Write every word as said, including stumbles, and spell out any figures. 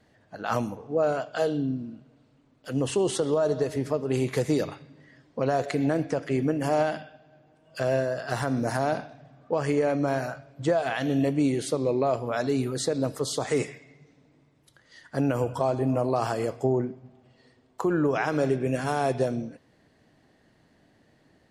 الأمر. والنصوص الواردة في فضله كثيرة، ولكن ننتقي منها أهمها، وهي ما جاء عن النبي صلى الله عليه وسلم في الصحيح أنه قال: إن الله يقول: كل عمل ابن آدم